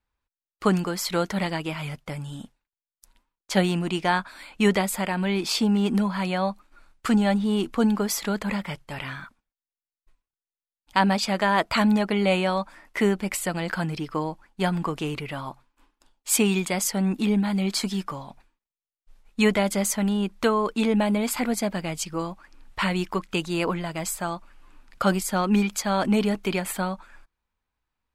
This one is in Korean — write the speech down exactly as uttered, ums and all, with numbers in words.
본 곳으로 돌아가게 하였더니 저희 무리가 유다 사람을 심히 노하여 분연히 본 곳으로 돌아갔더라. 아마샤가 담력을 내어 그 백성을 거느리고 염곡에 이르러 세일 자손 일만을 죽이고 유다 자손이 또 일만을 사로잡아 가지고 바위 꼭대기에 올라가서 거기서 밀쳐 내려뜨려서